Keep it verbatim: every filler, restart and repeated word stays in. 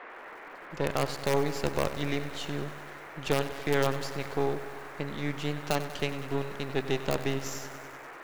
There are stories about Elim Chew, John Fearns Nicoll, and Eugene Tan Kheng Boon in the database.